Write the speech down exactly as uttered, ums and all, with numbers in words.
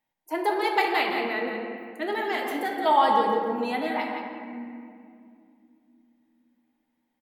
ฉันจะไม่ไปไหนทางนั้นฉันจะไม่ไปไหนฉันจะรออยู่ตรงนี้นี่แหละ